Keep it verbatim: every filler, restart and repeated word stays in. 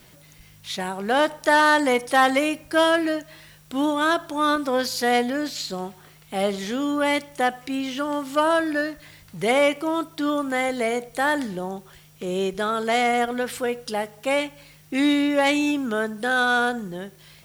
Charlotte allait à l'école pour apprendre ses leçons. Elle jouait à pigeon-vol dès qu'on tournait les talons. Et dans l'air le fouet claquait, Uaï me donne.